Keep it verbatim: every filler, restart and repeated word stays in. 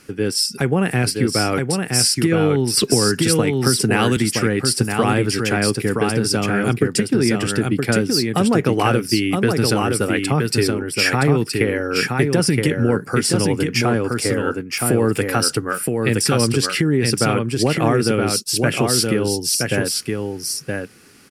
this. I want to ask you about I want to ask skills you about or skills just like personality just traits like personality to thrive as a childcare business owner. I'm particularly interested because unlike a lot of the business owners that I talk to, childcare it doesn't get more personal than childcare for the customer. For the customer, I'm just curious about what are those special skills that